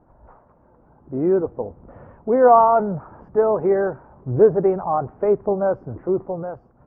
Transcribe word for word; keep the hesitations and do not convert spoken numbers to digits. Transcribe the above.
Beautiful. We're on still here visiting on faithfulness and truthfulness.